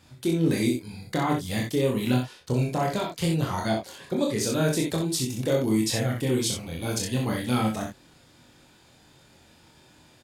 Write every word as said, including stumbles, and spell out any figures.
經理吳嘉怡啊 Gary 啦，同大家傾下噶。咁啊，其實咧，即係今次點解會請阿 Gary 上嚟咧，就係因為啦，大